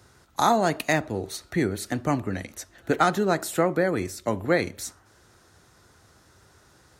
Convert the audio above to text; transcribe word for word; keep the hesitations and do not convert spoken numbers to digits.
I like apples, pears, and pomegranates, but I do like strawberries or grapes.